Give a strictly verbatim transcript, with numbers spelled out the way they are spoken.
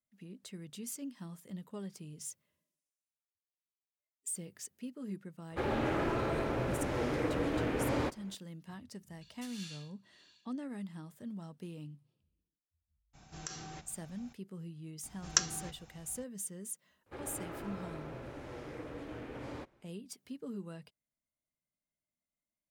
contribute to reducing health inequalities. Six. People who provide support to reduce the potential impact of their caring role on their own health and well-being. Seven. People who use health and social care services are safe from harm. Eight. People who work